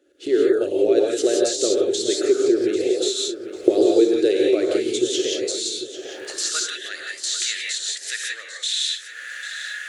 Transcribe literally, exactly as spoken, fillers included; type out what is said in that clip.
Here, on wide flat stones, they cooked their meals, while away the day by games of chance.